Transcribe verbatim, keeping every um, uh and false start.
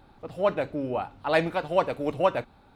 ก็โทษแต่กูอะอะไรมึงก็โทษแต่กูโทษแต่